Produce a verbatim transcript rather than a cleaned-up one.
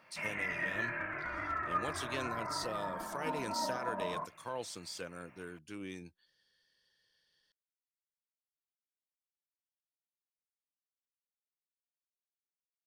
ten a.m. And once again, that's uh, Friday and Saturday at the Carlson Center. They're doing